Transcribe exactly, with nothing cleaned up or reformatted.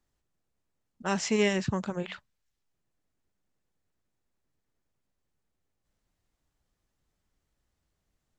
Así es, Juan Camilo.